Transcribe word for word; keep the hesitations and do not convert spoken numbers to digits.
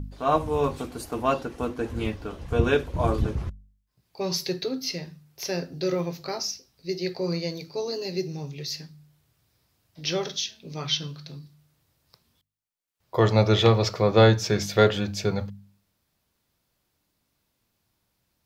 Право протестувати проти гніту. Пилип Орлик. Конституція – це дороговказ, від якого я ніколи не відмовлюся. Джордж Вашингтон. Кожна держава складається і стверджується не